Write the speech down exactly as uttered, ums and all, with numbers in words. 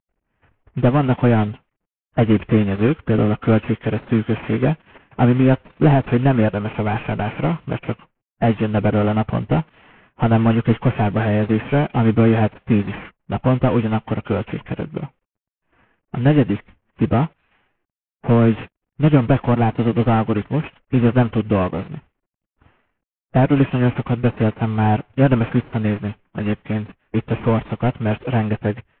De vannak olyan egyéb tényezők, például a költségkeret szűkössége, ami miatt lehet, hogy nem érdemes a vásárlásra, mert csak egy jönne belőle naponta, hanem mondjuk egy kosárba helyezésre, amiből jöhet tíz is naponta, ugyanakkor a költségkeretből. A negyedik hiba, hogy nagyon bekorlátozod az algoritmust, így az nem tud dolgozni. Erről is nagyon sokat beszéltem már, érdemes visszanézni egyébként itt a shortsokat, mert rengeteg